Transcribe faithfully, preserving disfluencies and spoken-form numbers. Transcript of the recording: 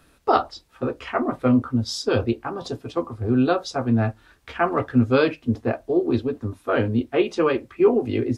But for the camera phone connoisseur, the amateur photographer who loves having their camera converged into their always with them phone, the eight oh eight PureView is